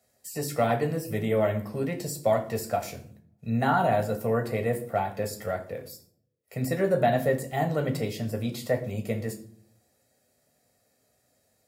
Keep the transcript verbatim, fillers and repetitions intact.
described in this video are included to spark discussion, not as authoritative practice directives. Consider the benefits and limitations of each technique and dis-